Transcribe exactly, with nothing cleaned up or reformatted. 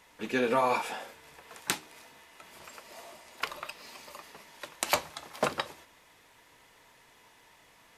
to get it off.